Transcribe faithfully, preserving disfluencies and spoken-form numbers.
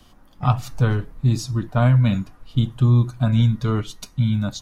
After his retirement, he took an interest in astronomy.